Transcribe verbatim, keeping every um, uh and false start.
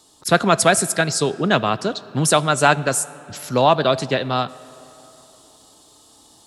zwei Komma zwei ist jetzt gar nicht so unerwartet. Man muss ja auch mal sagen, dass Floor bedeutet ja immer